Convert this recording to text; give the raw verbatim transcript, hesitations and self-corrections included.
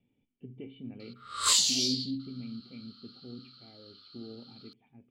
Additionally, the agency maintains the Torchbearers role at its headquarters.